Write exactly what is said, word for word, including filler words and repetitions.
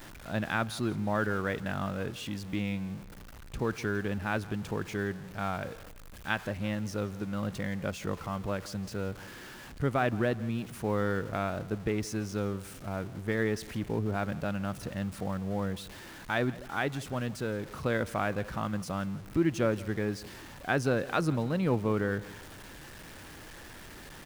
an absolute martyr right now, that she's being tortured and has been tortured uh, at the hands of the military-industrial complex, and to provide red meat for uh, the bases of uh, various people who haven't done enough to end foreign wars. I would, I just wanted to clarify the comments on Buttigieg, because as a as a millennial voter,